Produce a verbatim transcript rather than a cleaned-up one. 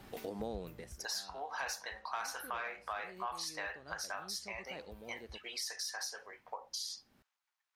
思うんですが、The school has been classified by Ofsted as outstanding in three successive reports.